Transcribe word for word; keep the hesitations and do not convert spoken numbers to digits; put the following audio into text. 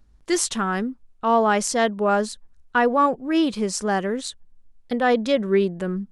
This time, all I said was, I won't read his letters, and I did read them.